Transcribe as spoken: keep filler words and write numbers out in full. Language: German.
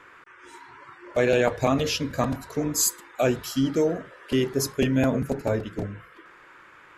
Bei der japanischen Kampfkunst Aikido geht es primär um Verteidigung.